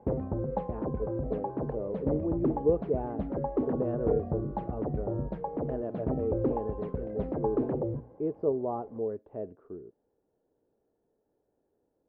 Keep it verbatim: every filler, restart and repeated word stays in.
at this point. So, I mean, when you look at the mannerisms of the N F F A candidate in this movie, it's a lot more Ted Cruz.